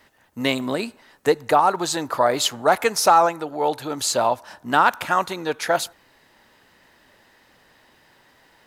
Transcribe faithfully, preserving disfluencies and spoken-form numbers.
namely, that God was in Christ, reconciling the world to himself, not counting their trespasses